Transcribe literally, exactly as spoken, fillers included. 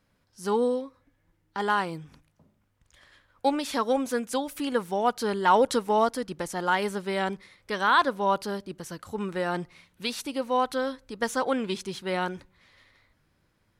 so allein. Um mich herum sind so viele Worte, laute Worte, die besser leise wären, gerade Worte, die besser krumm wären, wichtige Worte, die besser unwichtig wären.